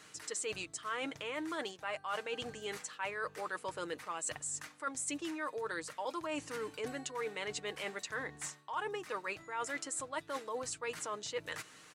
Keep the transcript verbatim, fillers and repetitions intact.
to save you time and money by automating the entire order fulfillment process. From syncing your orders all the way through inventory management and returns. Automate the rate browser to select the lowest rates on shipment.